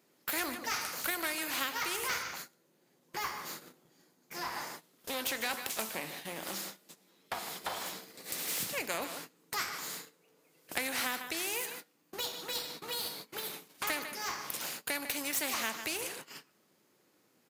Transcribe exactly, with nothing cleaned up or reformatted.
Grandma, Grandma, are you happy? You want your gup? Okay, hang on. There you go. Are you happy? Grandma, Grandma, can you say happy?